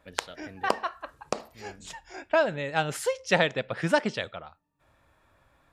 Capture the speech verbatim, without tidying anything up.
でした点で、うん、多分ねあのスイッチ入るとやっぱふざけちゃうから